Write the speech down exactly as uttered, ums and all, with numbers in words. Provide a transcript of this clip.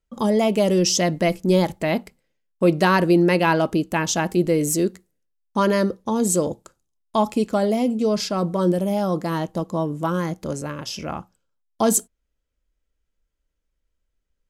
a legerősebbek nyertek, hogy Darwin megállapítását idézzük, hanem azok, akik a leggyorsabban reagáltak a változásra. Az